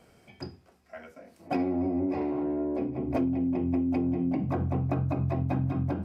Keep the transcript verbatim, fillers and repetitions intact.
kind of thing.